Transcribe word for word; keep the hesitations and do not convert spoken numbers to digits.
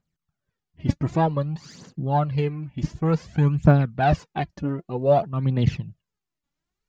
His performance won him his first Filmfare Best Actor award nomination.